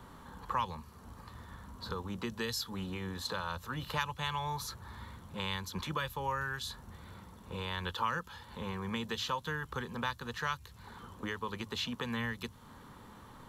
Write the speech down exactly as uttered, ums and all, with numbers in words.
problem. So we did this, we used uh, three cattle panels and some two by fours and a tarp, and we made this shelter, put it in the back of the truck. We were able to get the sheep in there, get